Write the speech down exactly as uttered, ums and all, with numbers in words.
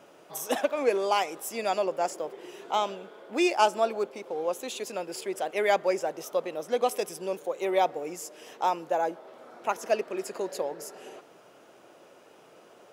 coming with lights, you know, and all of that stuff. Um, we as Nollywood people were still shooting on the streets, and area boys are disturbing us. Lagos State is known for area boys um, that are practically political thugs.